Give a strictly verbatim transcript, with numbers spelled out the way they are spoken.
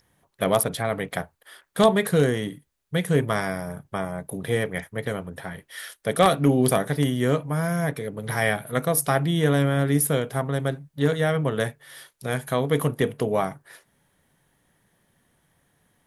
แต่ว่าสัญชาติอเมริกันก็ไม่เคยไม่เคยมามากรุงเทพไงไม่เคยมาเมืองไทยแต่ก็ดูสารคดีเยอะมากเกี่ยวกับเมืองไทยอ่ะแล้วก็สต u ดี้อะไรมารีเสิร์ชทำอะไรมาเยอะแยะไปหมดเลยนะเขาก็เป็นคนเตรียมตัว